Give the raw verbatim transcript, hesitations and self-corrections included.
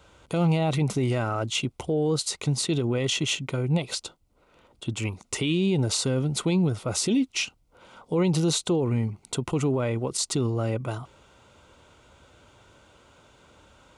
Going out into the yard, she paused to consider where she should go next. To drink tea in the servants' wing with Vasilich, or into the storeroom to put away what still lay about.